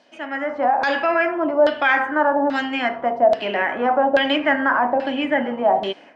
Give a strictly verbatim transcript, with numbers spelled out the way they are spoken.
समाजाच्या अल्पवयीन मुलीवर पाच नराधमांनी अत्याचार केला. या प्रकरणी त्यांना अटकही झालेली आहे.